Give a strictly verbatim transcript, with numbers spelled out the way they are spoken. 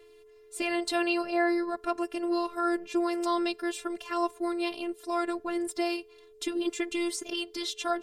San Antonio area Republican Will Hurd joined lawmakers from California and Florida Wednesday to introduce a discharge